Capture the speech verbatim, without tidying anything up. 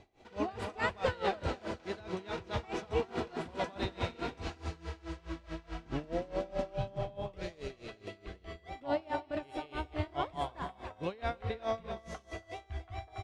Goyang bersama Verosta. Goyang di